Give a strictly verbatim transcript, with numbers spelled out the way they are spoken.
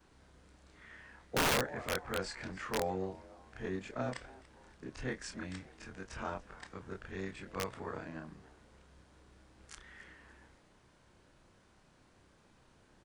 Or if I press Control Page Up, it takes me to the top of the page above where I am.